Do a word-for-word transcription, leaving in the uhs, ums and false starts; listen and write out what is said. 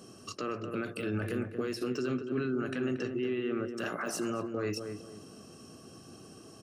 تختار المكان المكان كويس، وانت زي ما بتقول المكان اللي انت فيه مرتاح وحاسس ان هو كويس.